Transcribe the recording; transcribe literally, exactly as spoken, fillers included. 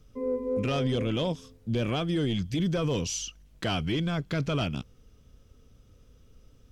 Radio Reloj de Radio Il Tir de dos, cadena catalana.